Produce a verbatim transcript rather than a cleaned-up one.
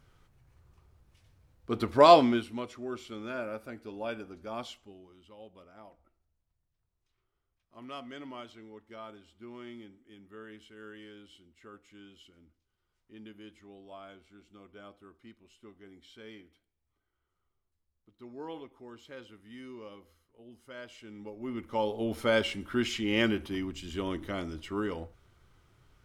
But the problem is much worse than that. I think the light of the gospel is all but out. I'm not minimizing what God is doing in, in various areas and churches and individual lives. There's no doubt there are people still getting saved. But the world, of course, has a view of old-fashioned, what we would call old-fashioned Christianity, which is the only kind that's real.